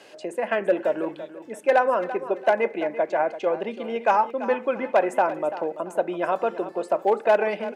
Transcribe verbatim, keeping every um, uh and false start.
अच्छे से हैंडल कर लोगी। इसके अलावा अंकित गुप्ता ने प्रियंका चाहर चौधरी के लिए कहा, तुम बिल्कुल भी परेशान मत हो, हम सभी यहाँ पर तुमको सपोर्ट कर रहे हैं।